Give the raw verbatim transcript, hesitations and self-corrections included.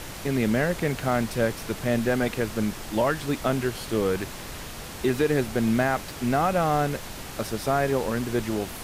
in the American context, the pandemic has been largely understood is it has been mapped not on a societal or individual